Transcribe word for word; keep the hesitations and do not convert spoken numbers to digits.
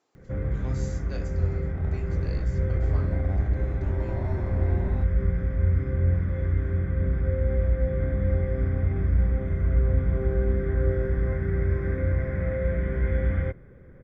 because that's the things that is quite fun to do during